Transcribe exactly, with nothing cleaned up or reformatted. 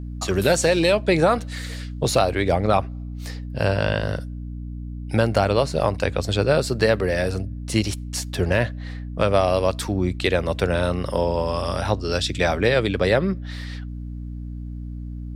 Så du deg selv opp, ikke sant? Og så er du i gang da. Eh, men der og da så ante jeg hva som skjedde, så det ble en sånn dritt-turné. Og jeg var, var to uker igjen av turneen, og jeg hadde det skikkelig jævlig, og ville bare hjem.